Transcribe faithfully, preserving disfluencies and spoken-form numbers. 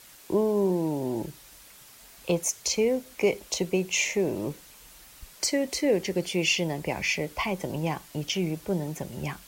Ooh, it's too good to be true. Too too 这个句式呢，表示太怎么样，以至于不能怎么样。